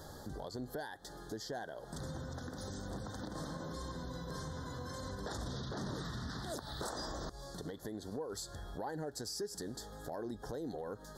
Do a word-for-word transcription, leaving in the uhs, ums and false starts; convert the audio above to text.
was in fact the Shadow. To make things worse, Reinhardt's assistant, Farley Claymore,